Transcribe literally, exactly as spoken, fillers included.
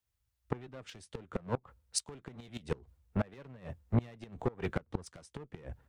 Повидавший столько ног, сколько не видел, наверное, ни один коврик от плоскостопия